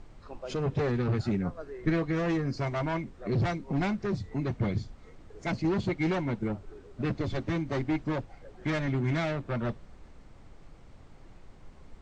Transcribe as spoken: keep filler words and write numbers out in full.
son ustedes los vecinos. Creo que hoy en San Ramón es un antes, un después. Casi doce kilómetros de estos setenta y pico quedan iluminados con